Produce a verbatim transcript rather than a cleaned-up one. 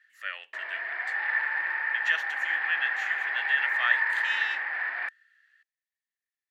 failed to do it. In just a few minutes, you can identify key